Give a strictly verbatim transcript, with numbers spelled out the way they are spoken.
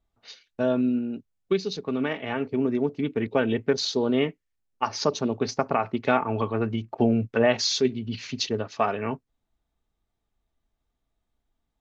Ehm, questo secondo me è anche uno dei motivi per i quali le persone associano questa pratica a un qualcosa di complesso e di difficile da fare, no?